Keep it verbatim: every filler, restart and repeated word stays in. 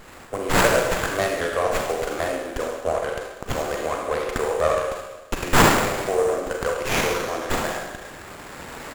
When you set up to commend your gospel to men who don't want it, there's only one way to go about it. You do something for them that they'll be sure to understand.